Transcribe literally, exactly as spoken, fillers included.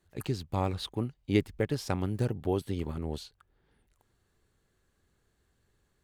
ٲکِس بالس کُن ییتہِ پٮ۪ٹھٕ سمندر بوزنہٕ یِوان اوس۔